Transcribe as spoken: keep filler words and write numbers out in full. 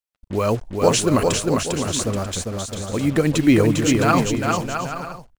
Well, well, what's the matter? What's the matter? Are you going to be ill just now?